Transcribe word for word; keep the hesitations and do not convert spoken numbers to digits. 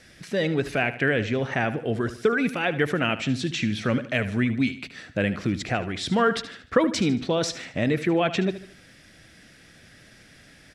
thing with Factor as you'll have over thirty-five different options to choose from every week. That includes Calorie Smart, Protein Plus, and if you're watching the